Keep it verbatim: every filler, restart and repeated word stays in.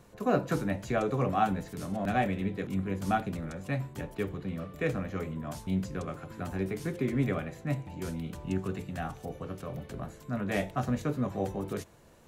ところはちょっとね、違うところもあるんですけども、長い目で見てインフルエンスマーケティングをですね、やっておくことによって、その商品の認知度が拡散されていくっていう意味ではですね、非常に有効的な方法だと思ってます。なので、まあ、その一つの方法として、